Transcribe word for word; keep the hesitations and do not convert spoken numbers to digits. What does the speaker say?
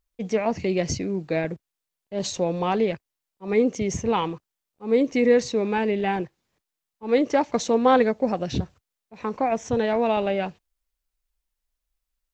cidii codkaygaasi uu gaadho ee Soomaaliya ama intii Islaama ama intii reer Somaliland ama intii afka Soomaaliga ku hadasha waxaan ka codsanayaa walaalayaal